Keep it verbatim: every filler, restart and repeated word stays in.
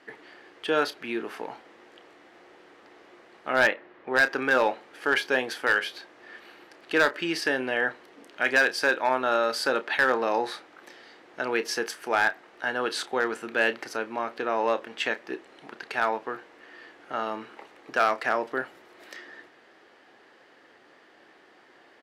Just beautiful. Alright, we're at the mill. First things first. Get our piece in there. I got it set on a set of parallels. That way it sits flat. I know it's square with the bed because I've mocked it all up and checked it with the caliper, um, dial caliper.